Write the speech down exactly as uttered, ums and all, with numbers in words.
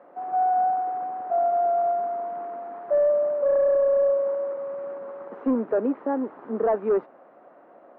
Sintonizan Radio